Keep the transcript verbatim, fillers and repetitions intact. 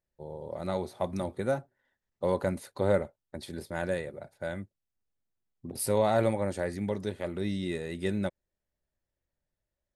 وانا واصحابنا وكده. هو كان في القاهره، ما كانش في الاسماعيليه بقى، فاهم؟ بس هو اهله ما كانوش عايزين برضه يخلوه يجي لنا.